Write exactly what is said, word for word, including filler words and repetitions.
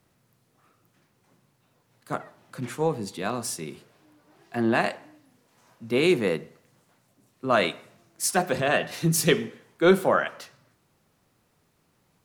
got control of his jealousy and let David, like, step ahead and say, go for it.